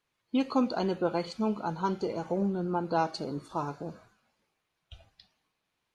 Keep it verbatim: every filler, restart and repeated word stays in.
Hier kommt eine Berechnung anhand der errungenen Mandate in Frage.